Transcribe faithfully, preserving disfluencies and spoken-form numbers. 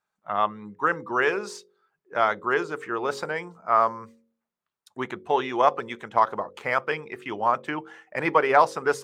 Um, Grim Grizz, uh, Grizz, if you're listening, um, we could pull you up and you can talk about camping if you want to. Anybody else in this